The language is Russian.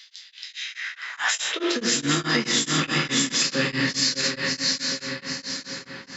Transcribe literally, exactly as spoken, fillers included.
А что ты знаешь про Иисуса?